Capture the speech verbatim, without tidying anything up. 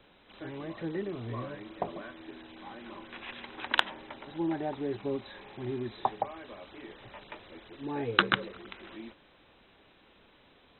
Anyway, turned into a video. That's one of my dad's race boats when he was my age.